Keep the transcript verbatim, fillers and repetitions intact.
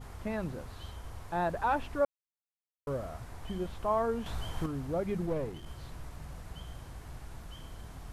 Kansas. Add Astra to the stars through rugged ways.